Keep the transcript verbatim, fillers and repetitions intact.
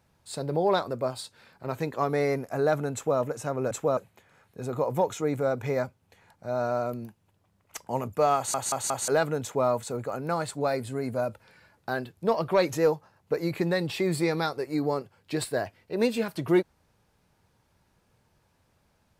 Send them all out on the bus, and I think I'm in eleven and twelve. Let's have a look. twelve. There's I've got a Vox Reverb here um, on a bus, eleven and twelve. So we've got a nice Waves reverb, and not a great deal, but you can then choose the amount that you want just there. It means you have to group.